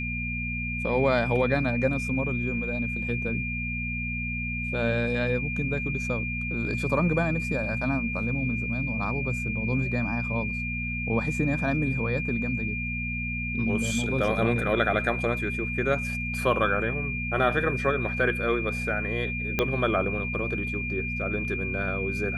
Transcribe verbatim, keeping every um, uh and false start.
فهو هو جانا جانا استمر الجيم ده يعني في الحته دي. فيعني ممكن ده كل سبب. الشطرنج بقى انا نفسي يعني فعلا اتعلمه من زمان والعبه، بس الموضوع مش جاي معايا خالص. وبحس ان هي فعلا من الهوايات الجامده جدا بص الموضوع انت، انا الشطرنج ممكن ده. اقول لك على كام قناه يوتيوب كده تتفرج عليهم. انا على فكره مش راجل محترف قوي، بس يعني ايه، دول هم اللي علموني قنوات اليوتيوب دي، اتعلمت منها وازاي